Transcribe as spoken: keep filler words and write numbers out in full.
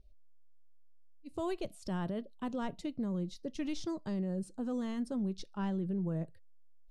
Before we get started, I'd like to acknowledge the traditional owners of the lands on which I live and work,